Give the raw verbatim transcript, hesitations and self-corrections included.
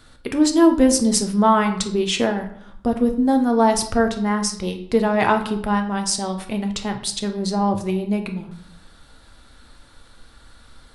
It was no business of mine, to be sure, but with none the less pertinacity did I occupy myself in attempts to resolve the enigma.